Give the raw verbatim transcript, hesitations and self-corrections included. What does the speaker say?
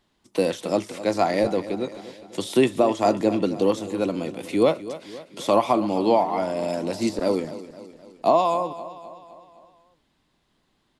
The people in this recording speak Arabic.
ت- اشتغلت في كذا عيادة وكده في الصيف بقى، وساعات جنب الدراسة كده لما يبقى في وقت. بصراحة الموضوع آه، لذيذ قوي يعني. اه اه.